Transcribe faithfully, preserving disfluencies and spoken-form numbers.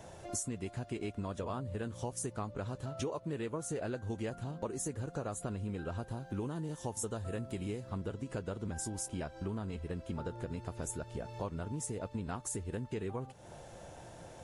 उसने देखा कि एक नौजवान हिरन खौफ से कांप रहा था, जो अपने रेवड़ से अलग हो गया था और इसे घर का रास्ता नहीं मिल रहा था। लूना ने खौफजदा हिरन के लिए हमदर्दी का दर्द महसूस किया। लूना ने हिरन की मदद करने का फैसला किया और नरमी से अपनी नाक से हिरन के रेवड़